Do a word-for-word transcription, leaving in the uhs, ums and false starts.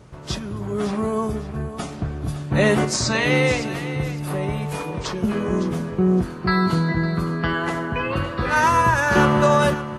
To a room and sang faithful tune.